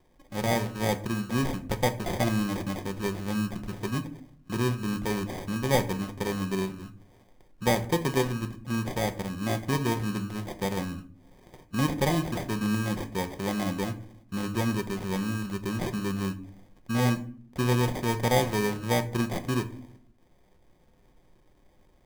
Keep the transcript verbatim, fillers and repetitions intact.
Раз, два, три, десять, пока ты сам не начнешь звонить и приходить, дружбы не получится. Не бывает односторонней дружбы. Да, кто-то должен быть инициатором, но ответ должен быть двухсторонний. Мы стараемся сегодня менять ситуацию, ломать, да? Мы идем где-то звоним, где-то ищем людей. Но ты зовешь человека раз, зовешь два, три, четыре.